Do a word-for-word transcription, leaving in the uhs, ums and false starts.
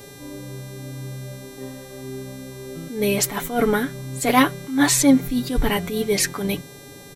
De esta forma, será más sencillo para ti desconectar